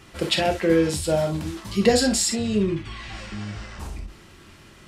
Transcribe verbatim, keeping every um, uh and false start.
The chapter is, um, he doesn't seem